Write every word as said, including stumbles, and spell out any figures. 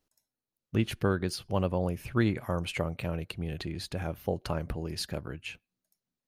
Leechburg is one of only three Armstrong County communities to have full-time police coverage.